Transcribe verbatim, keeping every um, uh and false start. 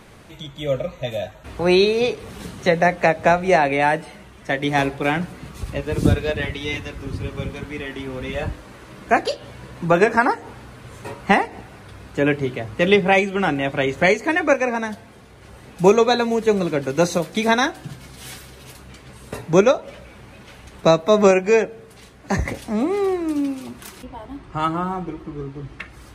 की की ऑर्डर हैगा वही चड्डा काका भी आ गया आज साडी हेल्परान। इधर बर्गर रेडी है, इधर दूसरे बर्गर भी रेडी हो रहे हैं। काकी बर्गर खाना है? चलो ठीक है, तेरे लिए फ्राइज बनाने हैं। फ्राइज फ्राइज खाना बर्गर खाना? बोलो पहले मुंह चंगल कर दो, दसो की खाना बोलो। पापा बर्गर हाँ हाँ हाँ बिल्कुल बिल्कुल।